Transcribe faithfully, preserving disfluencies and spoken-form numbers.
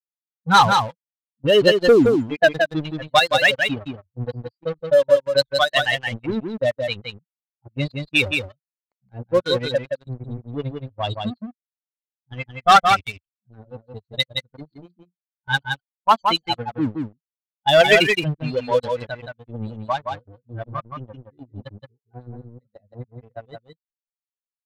Now, there is a tool which is using by the right here. In the system, and I use that thing against here. I go to the database using by and it starts it. And first thing I will do, I already think you about the database using by. You have not seen the database.